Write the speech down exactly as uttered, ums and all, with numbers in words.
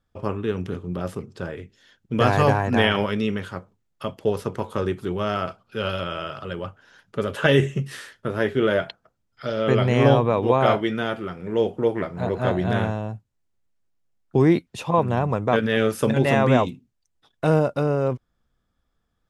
พล็อตเรื่องเผื่อคุณบาสสนใจคุณบาได้สชอบได้ได้แนวไอ้นี่ไหมครับอโพส a พ c a ค y p หรือว่าเอ่ออะไรวะภาษาไทยภาษาไทยคืออะไรอะเอ่อเป็นแนหลังโลกโลวแบบว่ากาวินาศหลังโลกโลกหลังโลอ่าอ่าอ่ากาวินาศอุ๊ยชออืมบนะเหมือนแบบแต่แนวซอมแนวบุกซอมบี้แนวแบบเออเออ